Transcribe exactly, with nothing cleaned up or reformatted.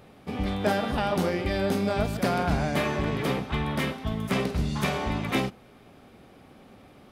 that highway in the sky.